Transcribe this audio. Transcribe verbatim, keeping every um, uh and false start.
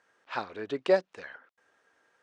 How did it get there?